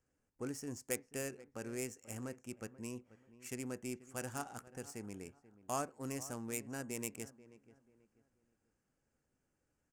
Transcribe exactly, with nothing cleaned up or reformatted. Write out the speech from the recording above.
police inspector Parvez Ahmad की पत्नी श्रीमती फरहा अख्तर से मिले और उन्हें संवेदना देने के